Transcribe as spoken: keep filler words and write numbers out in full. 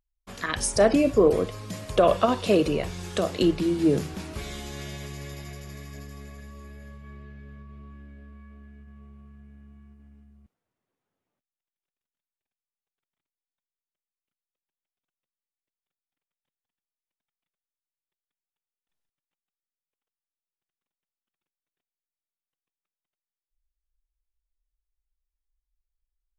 at study abroad dot arcadia dot e d u.